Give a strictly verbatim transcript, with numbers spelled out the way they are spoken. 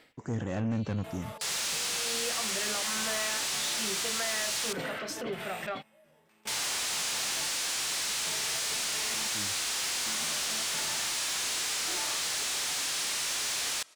lo que realmente no tiene. I andre land sliter med store katastrofer akkurat.